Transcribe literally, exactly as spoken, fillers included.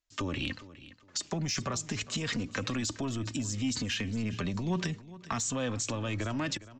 истории. С помощью простых техник, которые используют известнейшие в мире полиглоты, осваивать слова и грамматику